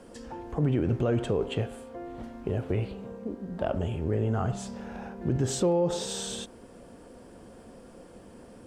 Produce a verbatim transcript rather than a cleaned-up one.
Probably do it with a blowtorch if, you know, if we, that'd be really nice. With the sauce,